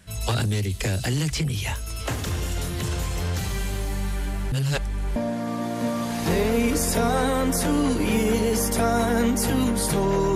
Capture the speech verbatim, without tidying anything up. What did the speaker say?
وأمريكا اللاتينية. Days turn to years, turn to stories.